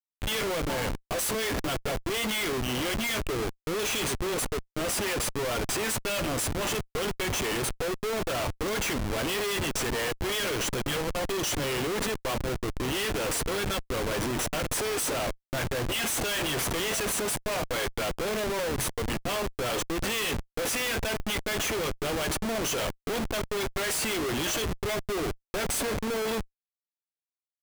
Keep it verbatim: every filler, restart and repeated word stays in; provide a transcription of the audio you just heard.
Первое. Своих накоплений у нее нету. Получить доступ к наследству артиста она сможет только через полгода. Впрочем, Валерия не теряет веры, что неравнодушные люди помогут ей достойно проводить нарцисса. Наконец-то они встретятся с папой, которого он вспоминал каждый день. Хотя я так не хочу отдавать мужа. Он такой красивый, лежит в гробу. Так светло